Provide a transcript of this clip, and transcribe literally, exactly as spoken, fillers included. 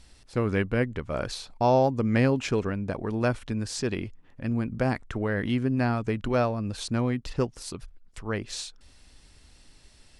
So they begged of us all the male children that were left in the city, and went back to where even now they dwell on the snowy tilths of Thrace.